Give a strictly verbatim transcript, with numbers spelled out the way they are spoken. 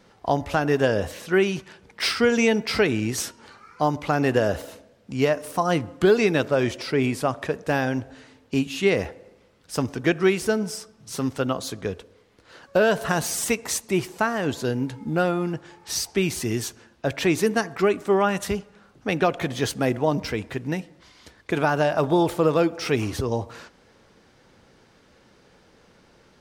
on planet Earth. Three trillion trees on planet Earth. Yet five billion of those trees are cut down each year. Some for good reasons, some for not so good. Earth has sixty thousand known species of trees. Isn't that great variety? I mean, God could have just made one tree, couldn't he? Could have had a, a world full of oak trees or